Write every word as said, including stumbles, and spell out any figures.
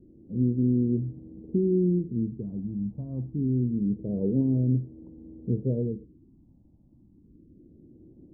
U V two, we've got U V file two, U V file one. This all looks